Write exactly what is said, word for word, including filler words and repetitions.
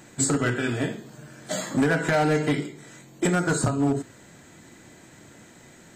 mister बैठे ने मेरा ख्याल है कि इन्हां ते सानू